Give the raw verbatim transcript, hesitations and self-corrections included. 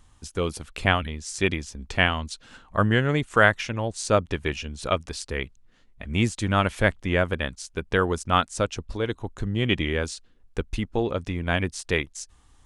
as those of counties, cities, and towns, are merely fractional subdivisions of the state, and these do not affect the evidence that there was not such a political community as the people of the United States.